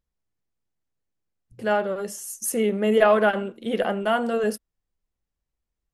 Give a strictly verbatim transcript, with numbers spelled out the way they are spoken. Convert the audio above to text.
Claro, es sí, media hora an- ir andando,